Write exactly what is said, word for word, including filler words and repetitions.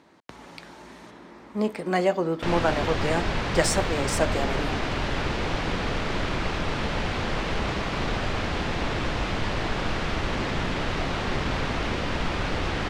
Nik nahiago dut modan egotea, jazarria izatea baino.